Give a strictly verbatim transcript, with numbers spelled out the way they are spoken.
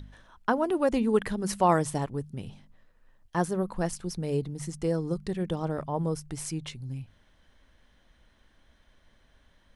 I wonder whether you would come as far as that with me." As the request was made, Missus Dale looked at her daughter almost beseechingly.